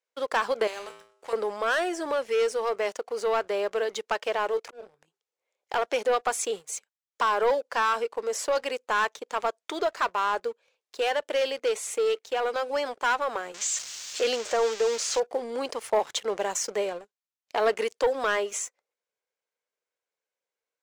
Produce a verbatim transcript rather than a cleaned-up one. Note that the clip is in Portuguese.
do carro dela, quando mais uma vez o Roberto acusou a Débora de paquerar outro homem. Ela perdeu a paciência, parou o carro e começou a gritar que estava tudo acabado, que era para ele descer, que ela não aguentava mais. Ele então deu um soco muito forte no braço dela. Ela gritou mais.